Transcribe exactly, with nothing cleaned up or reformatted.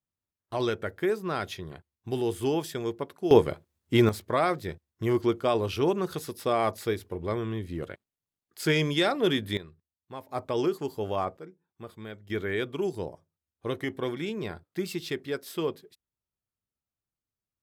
Але таке значення було зовсім випадкове і, насправді, не викликало жодних асоціацій з проблемами віри. Це ім'я Нуріддін мав аталих-вихователь Мехмед Гірея другого. Роки правління тисяча п'ятсот